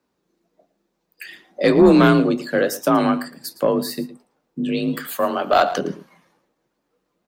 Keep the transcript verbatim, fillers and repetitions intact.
A woman with her stomach exposed drinks from a bottle.